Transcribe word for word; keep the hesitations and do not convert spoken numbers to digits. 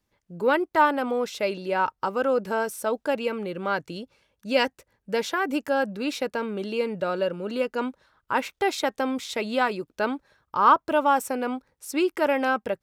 Guantanamo शैल्या अवरोध सौकर्यं निर्माति, यत् दशाधिक द्विशतं मिलियन् डालर् मूल्यकं, अष्टशतं शय्यायुक्तं आप्रवासनं स्वीकरण प्रक्रियां